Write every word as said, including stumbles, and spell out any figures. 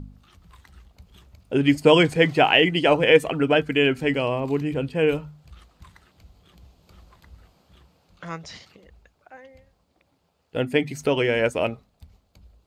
Also die Story fängt ja eigentlich auch erst an, sobald wir den Empfänger haben und nicht Antenne. Antenne. Dann fängt die Story ja erst an.